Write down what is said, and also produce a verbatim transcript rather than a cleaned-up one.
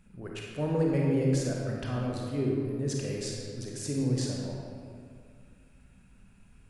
which formally made me accept Brentano's view in this case was exceedingly simple.